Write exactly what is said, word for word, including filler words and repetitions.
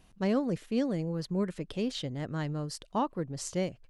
My only feeling was mortification at my most awkward mistake.